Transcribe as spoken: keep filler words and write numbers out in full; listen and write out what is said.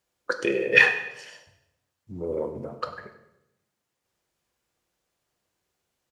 くて、もうなんかね